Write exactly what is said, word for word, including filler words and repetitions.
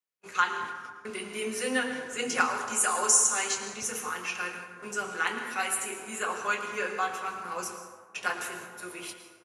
kann. Und in dem Sinne sind ja auch diese Auszeichnungen, diese Veranstaltungen in unserem Landkreis, die diese auch heute hier in Bad Frankenhausen stattfinden, so wichtig.